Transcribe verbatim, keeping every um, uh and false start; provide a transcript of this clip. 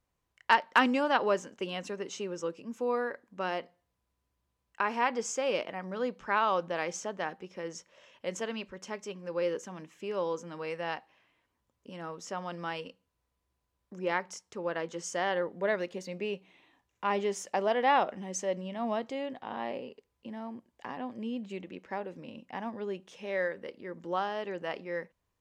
I, I know that wasn't the answer that she was looking for, but I had to say it, and I'm really proud that I said that, because instead of me protecting the way that someone feels and the way that, you know, someone might react to what I just said or whatever the case may be, I just, I let it out, and I said, you know what, dude, I, you know, I don't need you to be proud of me. I don't really care that you're blood or that you're